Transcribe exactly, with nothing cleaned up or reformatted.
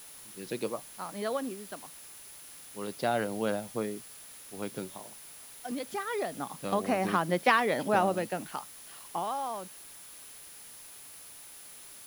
你的这个吧。好，你的问题是什么？我的家人未来会不会更好？哦，你的家人哦 ，OK， 好，你的家人未来会不会更好？哦。